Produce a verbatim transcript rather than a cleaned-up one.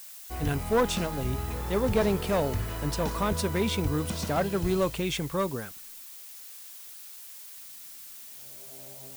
And unfortunately, they were getting killed until conservation groups started a relocation program.